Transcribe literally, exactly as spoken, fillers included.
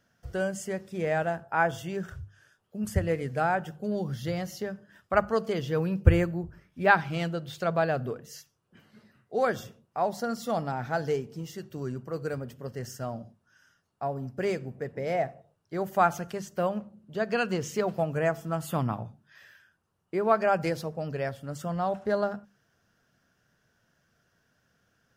que era agir com celeridade, com urgência, para proteger o emprego e a renda dos trabalhadores. Hoje, ao sancionar a lei que institui o Programa de Proteção ao Emprego, o P P E, eu faço a questão de agradecer ao Congresso Nacional. Eu agradeço ao Congresso Nacional pela